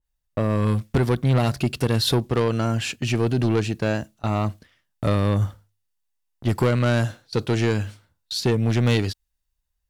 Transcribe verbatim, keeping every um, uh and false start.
uh, prvotní látky, které jsou pro náš život důležité a uh, děkujeme za to, že si můžeme ji vysvětlit.